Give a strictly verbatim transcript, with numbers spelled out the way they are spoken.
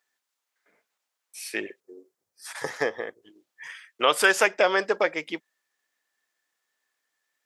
Sí. No sé exactamente para qué equipo